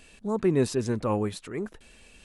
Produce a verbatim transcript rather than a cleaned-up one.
Lumpiness isn't always strength.